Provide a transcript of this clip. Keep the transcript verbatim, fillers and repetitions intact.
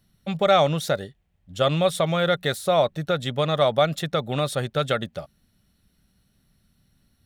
ପରମ୍ପରା ଅନୁସାରେ, ଜନ୍ମ ସମୟର କେଶ ଅତୀତ ଜୀବନର ଅବାଞ୍ଛିତ ଗୁଣ ସହିତ ଜଡ଼ିତ ।